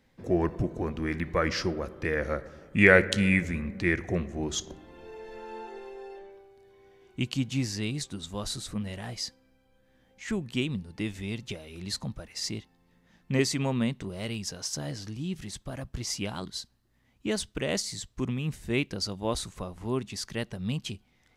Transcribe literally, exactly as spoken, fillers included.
corpo quando ele baixou à terra, e aqui vim ter convosco. E que dizeis dos vossos funerais? Julguei-me no dever de a eles comparecer. Nesse momento éreis assaz livres para apreciá-los, e as preces por mim feitas a vosso favor discretamente